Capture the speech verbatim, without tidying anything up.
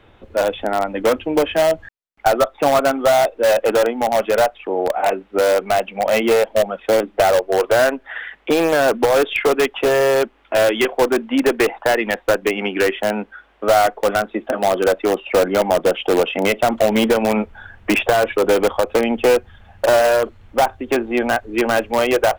شنوندگانتون باشم. از وقتی که اومدن و اداره مهاجرت رو از مجموعه هوم افیرز در آوردن، این باعث شده که یه خورده دید بهتری نسبت به ایمیگریشن و کلا سیستم مهاجرتی استرالیا ما داشته باشیم. یکم امیدمون بیشتر شده به خاطر اینکه وقتی که زیر, زیر مجموعه یه دفتر